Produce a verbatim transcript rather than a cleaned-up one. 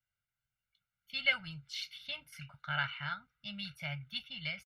tilawin ttcetkint seg uqraḥ-a imi yettɛeddi tilas